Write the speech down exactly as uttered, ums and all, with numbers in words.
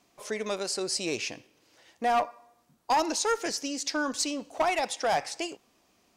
freedom of association. Now, on the surface, these terms seem quite abstract. State